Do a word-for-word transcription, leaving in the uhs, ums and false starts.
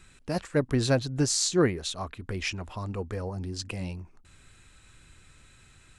That represented the serious occupation of Hondo Bill and his gang.